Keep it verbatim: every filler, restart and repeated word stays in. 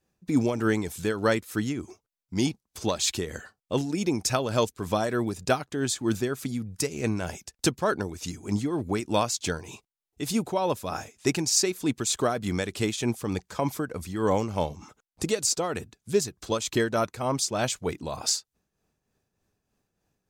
be wondering if they're right for you. Meet PlushCare, a leading telehealth provider with doctors who are there for you day and night to partner with you in your weight loss journey. If you qualify, they can safely prescribe you medication from the comfort of your own home. To get started, visit plushcare.com slash weight loss.